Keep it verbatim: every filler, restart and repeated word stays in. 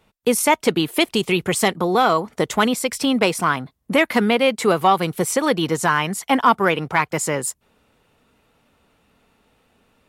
is set to be fifty-three percent below the twenty sixteen baseline. They're committed to evolving facility designs and operating practices.